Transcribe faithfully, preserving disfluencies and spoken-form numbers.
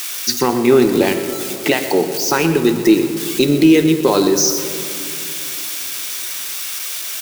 From New England, Claco signed with the Indianapolis